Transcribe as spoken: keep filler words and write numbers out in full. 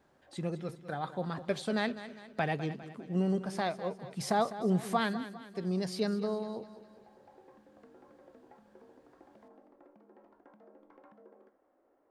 sino que tu trabajo más personal, para que uno nunca sabe, o, o quizá un fan termine siendo...